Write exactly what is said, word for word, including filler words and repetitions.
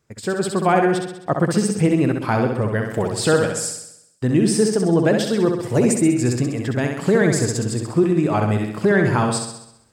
Service providers are participating in a pilot program for the service. The new system will eventually replace the existing interbank clearing systems, including the automated clearinghouse,